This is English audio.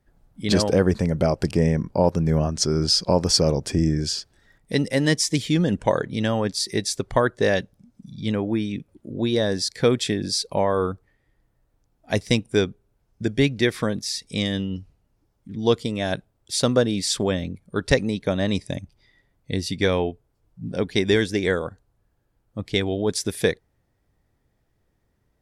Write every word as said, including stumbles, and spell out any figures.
You just know, everything about the game, all the nuances, all the subtleties. And and that's the human part. You know, it's it's the part that, you know, we we as coaches are, I think the the big difference in looking at somebody's swing or technique on anything is you go, okay, there's the error. Okay, well, what's the fix?